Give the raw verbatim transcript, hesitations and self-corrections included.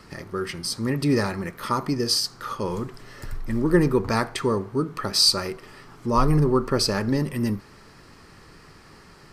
tag versions. So I'm going to do that. I'm going to copy this code, and we're going to go back to our WordPress site, log into the WordPress admin, and then